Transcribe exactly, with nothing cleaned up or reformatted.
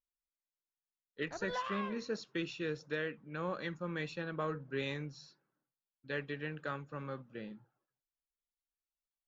It's extremely suspicious that no information about brains that didn't come from a brain.